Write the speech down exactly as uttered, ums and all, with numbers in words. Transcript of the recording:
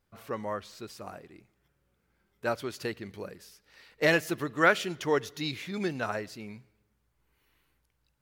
from our society. That's what's taking place. And it's the progression towards dehumanizing